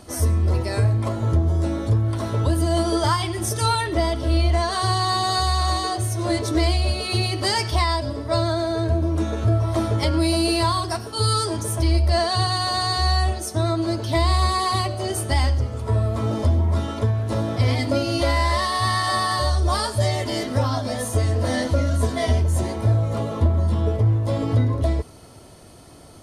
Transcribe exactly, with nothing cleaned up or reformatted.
Soon begun was a lightning storm that hit us, which made the cattle run, and we all got full of stickers from the cactus that did grow. And the outlaws there did rob us in the hills of Mexico.